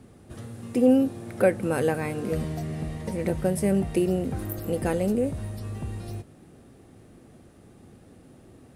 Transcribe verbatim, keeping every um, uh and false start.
तीन कट लगाएंगे। इस ढक्कन से हम तीन निकालेंगे।